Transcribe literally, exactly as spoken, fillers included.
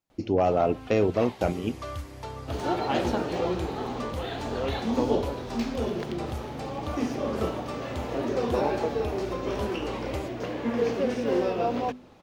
situada al peu del camí,